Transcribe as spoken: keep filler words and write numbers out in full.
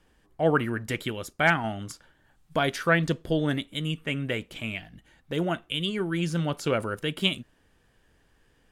already ridiculous bounds by trying to pull in anything they can. They want any reason whatsoever. If they can't